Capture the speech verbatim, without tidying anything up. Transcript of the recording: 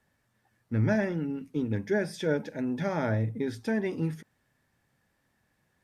The man in the dress shirt and tie is standing in front